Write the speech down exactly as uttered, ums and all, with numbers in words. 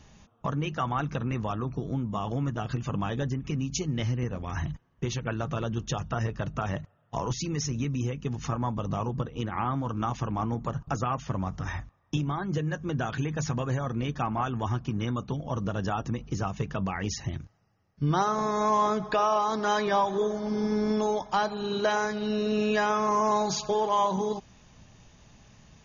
और नेक अमाल करने वालों को उन बागों में दाखिल फरमाएगा जिनके नीचे नहरें रवा हैं। बेशक अल्लाह ताला जो चाहता है करता है, और उसी में से ये भी है कि वो फर्मा बरदारों पर इनाम और नाफरमानों पर अजाब फरमाता है। ईमान जन्नत में दाखिले का सबब है और नेक अमाल वहां की नेमतों और दरजात में इजाफे का बाइस है। मन कान यज़ुन्नु अल्लन यंसुरहु